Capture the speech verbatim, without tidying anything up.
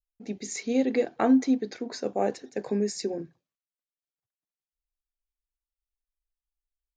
die bisherige Anti-Betrugsarbeit der Kommission.